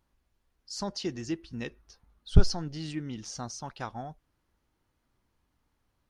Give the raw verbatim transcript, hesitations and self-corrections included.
Sentier des Epinettes, soixante-dix-huit mille cinq cent quarante